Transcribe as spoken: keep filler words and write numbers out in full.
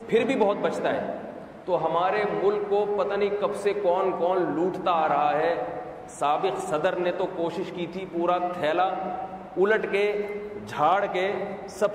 फिर भी बहुत बचता है। तो हमारे मुल्क को पता नहीं कब से कौन कौन लूटता आ रहा है। साबिक सदर ने तो कोशिश की थी पूरा थैला उलट के झाड़ के सब